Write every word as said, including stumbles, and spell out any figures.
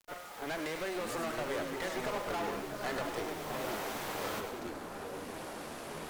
and our neighbor is also not aware. It has become a crowd kind of thing.